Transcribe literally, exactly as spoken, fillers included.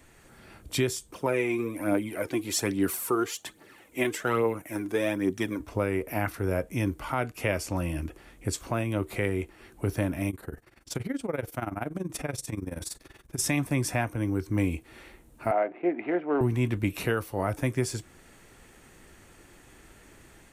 just playing, uh, you, I think you said your first intro, and then it didn't play after that in podcast land. It's playing okay within Anchor. So here's what I found. I've been testing this. The same thing's happening with me. Uh, here, here's where we need to be careful. I think this is